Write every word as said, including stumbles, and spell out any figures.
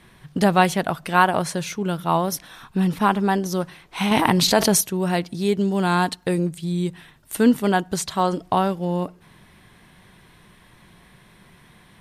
Und da war ich halt auch gerade aus der Schule raus. Und mein Vater meinte so, hä, anstatt dass du halt jeden Monat irgendwie fünfhundert bis tausend Euro